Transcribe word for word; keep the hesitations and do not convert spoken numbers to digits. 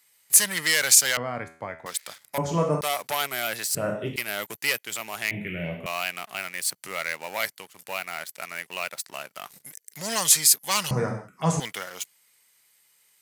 Seni vieressä ja vääristä paikoista. Onko sulla tota painajaisissa ikinä joku tietty sama henkilö, joka aina, aina niissä pyörii, vai vaihtuuko sun painajaista aina niin kuin laidasta laitaan? Mulla on siis vanhoja asuntoja, jos